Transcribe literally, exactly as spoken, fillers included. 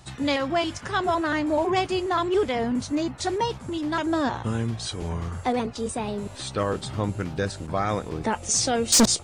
No wait, come on, I'm already numb, you don't need to make me number. I'm sore. O M G same. Starts humping desk violently. That's so suspicious.